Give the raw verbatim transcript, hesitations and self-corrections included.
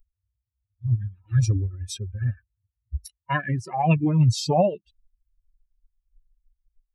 Oh man, my eyes are watering so bad. It's olive oil and salt.